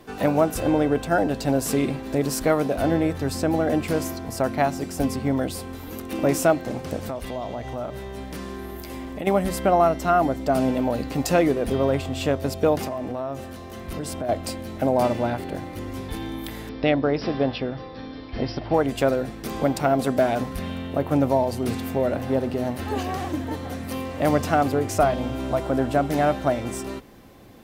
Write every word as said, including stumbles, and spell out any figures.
And once Emily returned to Tennessee, they discovered that underneath their similar interests and sarcastic sense of humor lay something that felt a lot like love. Anyone who spent a lot of time with Donnie and Emily can tell you that the relationship is built on love, respect, and a lot of laughter. They embrace adventure. They support each other when times are bad, like when the Vols lose to Florida yet again. And when times are exciting, like when they're jumping out of planes